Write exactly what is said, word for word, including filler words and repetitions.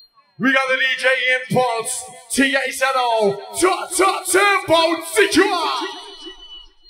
We got the D J Impulse, T A Z O, Top Top Tempo, T Q R.